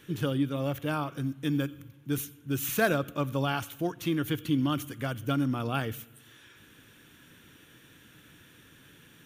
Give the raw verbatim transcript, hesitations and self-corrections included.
I tell you that I left out in, in that this the setup of the last fourteen or fifteen months that God's done in my life.